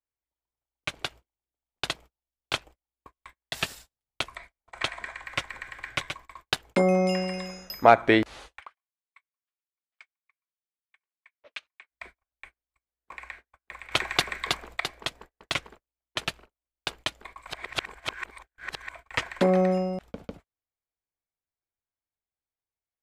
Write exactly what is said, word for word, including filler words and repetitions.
Matei.